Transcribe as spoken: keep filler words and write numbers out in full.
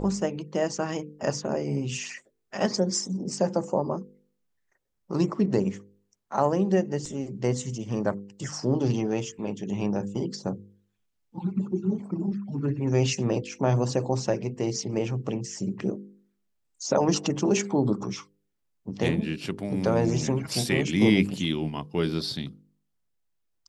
consegue ter essa, re- essas, essa, de certa forma, liquidez. Além de, desse, desses de renda, de fundos de investimento de renda fixa, os fundos de investimentos, mas você consegue ter esse mesmo princípio, são os títulos públicos, entende? Entendi. Tipo Então, existem um títulos públicos. Selic, uma coisa assim.